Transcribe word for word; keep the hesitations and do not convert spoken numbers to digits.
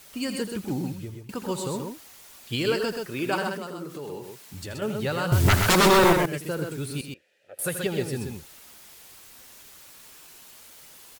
భారతీయ జట్టుకు ఎంపిక కోసం కీలక క్రీడాకారులతో జనం ఎలా నటిస్తారో చూసి అసహ్యం వేసింది.